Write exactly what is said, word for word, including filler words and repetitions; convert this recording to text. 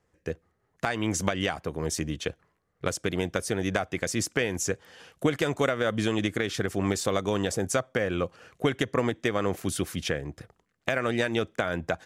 Timing sbagliato, come si dice. La sperimentazione didattica si spense, quel che ancora aveva bisogno di crescere fu messo alla gogna senza appello, quel che prometteva non fu sufficiente. Erano gli anni Ottanta